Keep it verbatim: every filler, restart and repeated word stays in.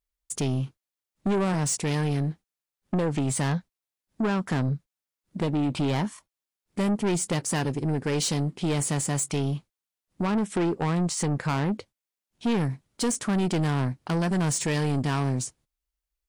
D. You are Australian. No visa? Welcome. W T F? Then three steps out of immigration P S S S D. Want a free orange SIM card? Here, just twenty dinar, eleven Australian dollars.